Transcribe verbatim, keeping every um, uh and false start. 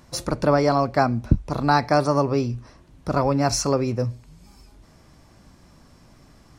per treballar en el camp, per anar a casa del veí, per a guanyar-se la vida.